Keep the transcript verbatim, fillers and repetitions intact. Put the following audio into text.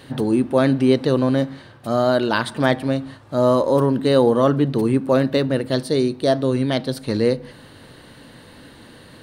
दो ही पॉइंट दिए थे उन्होंने लास्ट मैच में आ, और उनके ओवरऑल भी दो ही पॉइंट है मेरे ख्याल से, एक या दो ही मैचेस खेले।